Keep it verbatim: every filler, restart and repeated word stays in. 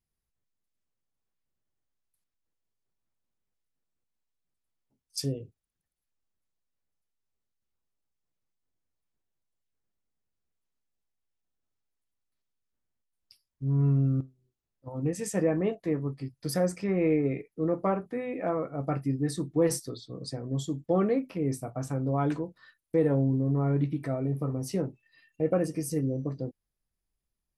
Sí, mm, no necesariamente, porque tú sabes que uno parte a, a partir de supuestos, o sea, uno supone que está pasando algo, pero uno no ha verificado la información. A mí me parece que sería importante.